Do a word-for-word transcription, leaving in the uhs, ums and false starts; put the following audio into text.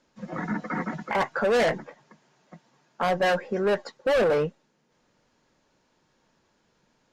At Corinth, although he lived poorly,